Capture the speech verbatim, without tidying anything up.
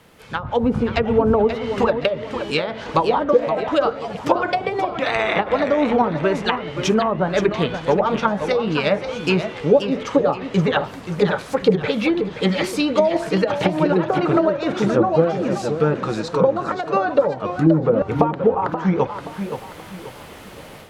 Now, obviously, everyone knows Twitter dead, yeah? But why don't Twitter proper dead, innit? Like one of those ones where it's like Janaza and everything. But what I'm trying to say here is, what is Twitter? Is it a, is it a freaking pigeon? Is it a seagull? Is it a penguin? I don't even know what it is because there's no what it is. It's a bird because it's got. But what kind of bird though? A blue bird. If I put a tweet up.